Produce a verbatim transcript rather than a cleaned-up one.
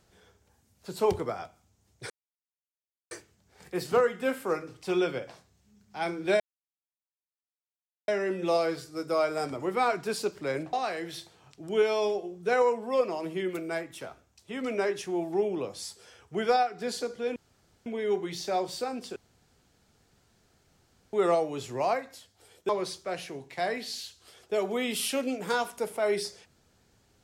to talk about. It's very different to live it. And therein lies the dilemma. Without discipline, lives will, they will run on human nature. Human nature will rule us. Without discipline, we will be self-centered. We're always right. There's no special case that we shouldn't have to face